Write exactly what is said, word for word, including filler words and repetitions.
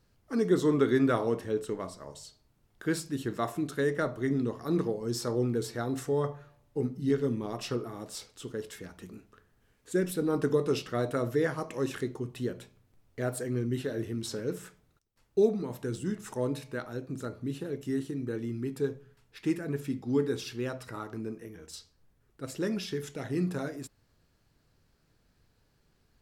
Eine gesunde Rinderhaut hält sowas aus. Christliche Waffenträger bringen noch andere Äußerungen des Herrn vor, um ihre Martial Arts zu rechtfertigen. Selbsternannte Gottesstreiter, wer hat euch rekrutiert? Erzengel Michael himself? Oben auf der Südfront der alten Sankt Michael-Kirche in Berlin-Mitte steht eine Figur des schwertragenden Engels. Das Längsschiff dahinter ist